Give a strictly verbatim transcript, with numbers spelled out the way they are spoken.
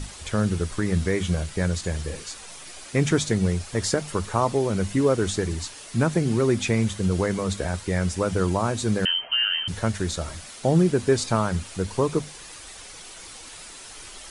Turn to the pre-invasion Afghanistan days. Interestingly, except for Kabul and a few other cities, nothing really changed in the way most Afghans led their lives in their countryside. Only that this time, the cloak of